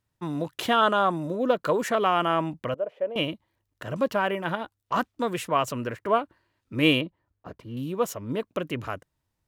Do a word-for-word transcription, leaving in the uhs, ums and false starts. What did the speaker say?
मुख्यानां मूलकौशलानां प्रदर्शने कर्मचारिणः आत्मविश्वासं दृष्ट्वा मे अतीव सम्यक् प्रतिभाति।